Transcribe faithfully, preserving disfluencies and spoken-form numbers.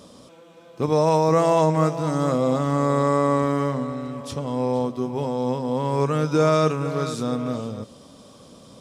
دوباره آمدم تا دوباره در بزنم.